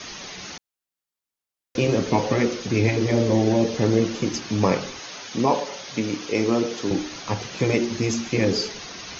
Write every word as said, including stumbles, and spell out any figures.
Inappropriate behavior normal primary kids might not be able to articulate these fears.